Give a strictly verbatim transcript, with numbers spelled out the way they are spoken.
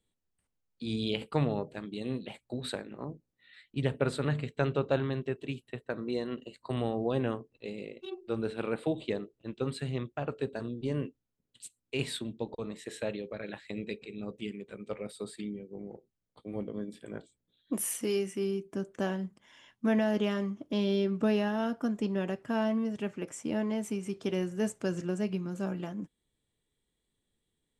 Y es como también la excusa, ¿no? Y las personas que están totalmente tristes también es como, bueno, eh, donde se refugian. Entonces, en parte también es un poco necesario para la gente que no tiene tanto raciocinio como, como lo mencionas. Sí, sí, total. Bueno, Adrián, eh, voy a continuar acá en mis reflexiones y si quieres después lo seguimos hablando.